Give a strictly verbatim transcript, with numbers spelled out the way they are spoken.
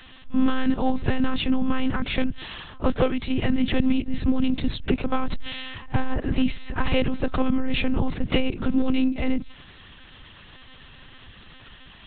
Man of the National Mine Action Authority, and they joined me this morning to speak about uh, this ahead of the commemoration of the day. Good morning, and it's